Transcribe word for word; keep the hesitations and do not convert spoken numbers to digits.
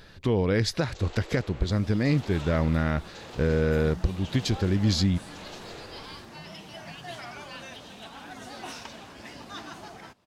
È stato attaccato pesantemente da una eh, produttrice televisiva.